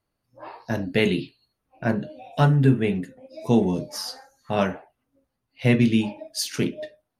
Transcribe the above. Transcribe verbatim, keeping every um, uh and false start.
and belly and underwing coverts are heavily streaked.